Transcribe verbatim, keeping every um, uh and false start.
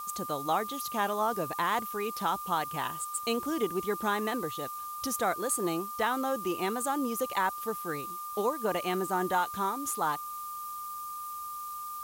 to the largest catalog of ad-free top podcasts included with your Prime membership. To start listening, download the Amazon Music app for free or go to amazon dot com slash